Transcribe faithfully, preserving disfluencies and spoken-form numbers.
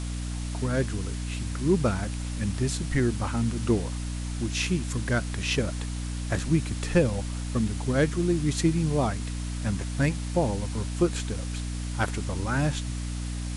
Gradually she drew back and disappeared behind the door, which she forgot to shut, as we could tell from the gradually receding light and the faint fall of her footsteps after the last